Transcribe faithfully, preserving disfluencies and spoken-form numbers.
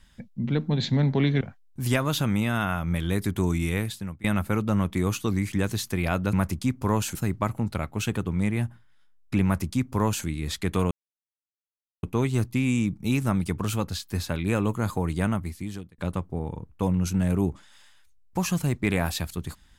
βλέπουμε ότι σημαίνουν πολύ γρήγορα. Διάβασα μία μελέτη του Ο Η Ε στην οποία αναφέρονταν ότι ως το δύο χιλιάδες τριάντα κλιματικοί πρόσφυγες θα υπάρχουν τριακόσια εκατομμύρια κλιματικοί πρόσφυγες. Και το ρωτώ γιατί είδαμε και πρόσφατα στη Θεσσαλία ολόκληρα χωριά να βυθίζονται κάτω από τόνους νερού. Πόσο θα επηρεάσει αυτό τη χώρα?